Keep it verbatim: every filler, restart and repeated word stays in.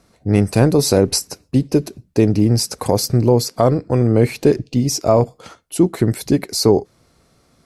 Nintendo selbst bietet den Dienst kostenlos an und möchte dies auch zukünftig so.